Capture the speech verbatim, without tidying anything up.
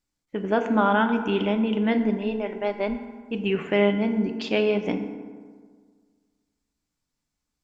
tebda tmeɣra i d-yellan ilmend n yinelmaden i d-yufranen deg ikayaden.